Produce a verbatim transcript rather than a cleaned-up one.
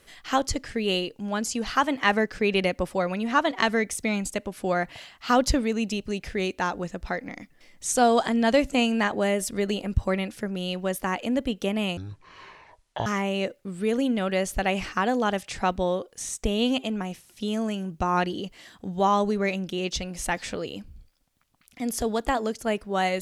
how to create once you haven't ever created it before, when you haven't ever experienced it before, how to really deeply create that with a partner. So another thing that was really important for me was that in the beginning, I really noticed that I had a lot of trouble staying in my feeling body while we were engaging sexually. And so what that looked like was